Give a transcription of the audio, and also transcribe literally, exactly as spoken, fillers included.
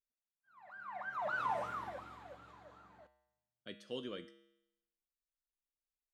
I told you I...